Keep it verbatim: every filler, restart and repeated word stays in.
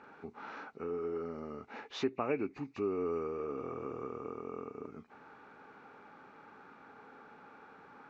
euh, séparé de toute euh,